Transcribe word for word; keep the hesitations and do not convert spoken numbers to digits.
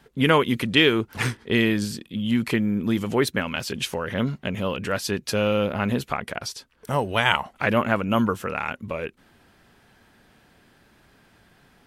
You know what you could do is you can leave a voicemail message for him, and he'll address it uh, on his podcast. Oh, wow. I don't have a number for that, but...